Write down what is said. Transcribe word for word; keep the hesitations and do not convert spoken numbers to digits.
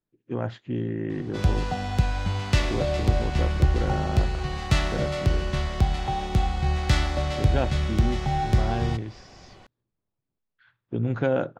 Eu acho que eu vou, eu acho que eu vou voltar a procurar terapia. Eu já fiz, mas eu nunca,